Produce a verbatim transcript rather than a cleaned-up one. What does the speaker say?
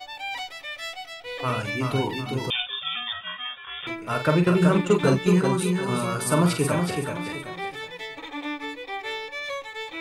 हाँ ये तो, तो, तो कभी कभी हम जो गलती है वो समझ के समझ के करते हैं।